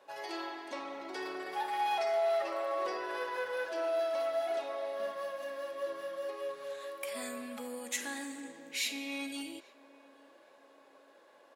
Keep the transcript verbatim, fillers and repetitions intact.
看不穿是你。